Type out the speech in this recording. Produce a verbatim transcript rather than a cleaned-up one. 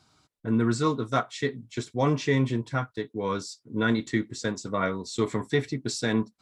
And the result of that, just one change in tactic was ninety-two percent survival. So from fifty percent